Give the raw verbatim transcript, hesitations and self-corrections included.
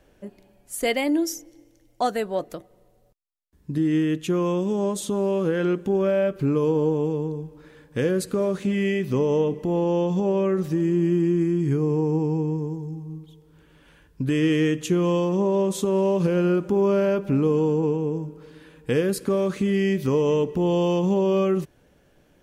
Serenus o devoto. Dichoso el pueblo escogido por Dios. Dichoso el pueblo escogido por Dios.